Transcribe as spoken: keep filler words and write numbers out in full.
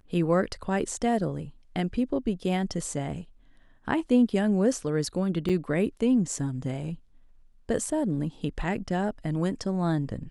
He worked quite steadily, and people began to say, "I think young Whistler is going to do great things some day." But suddenly he packed up and went to London.